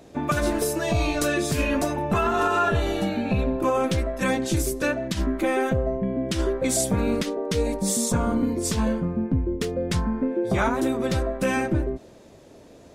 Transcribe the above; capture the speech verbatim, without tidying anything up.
Бачу сни, лежимо в парі, повітря чисте таке, і світить сонце. Я люблю тебе.